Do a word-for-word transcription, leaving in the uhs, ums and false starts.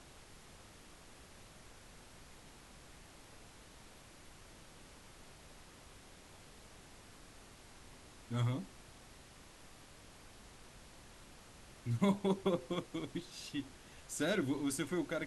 Aham. Oxi. Sério? Vo- Você foi o cara